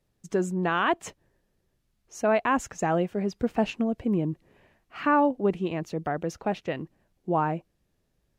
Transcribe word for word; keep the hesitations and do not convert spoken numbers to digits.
does not. So I ask Sally for his professional opinion. How would he answer Barbara's question? Why?